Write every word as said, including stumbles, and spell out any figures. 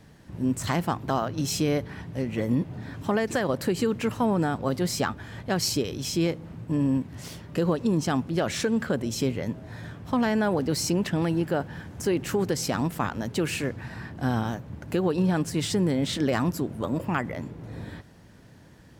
嗯，采访到一些呃人。后来在我退休之后呢，我就想要写一些嗯，给我印象比较深刻的一些人。后来呢，我就形成了一个最初的想法呢，就是呃，给我印象最深的人是两组文化人。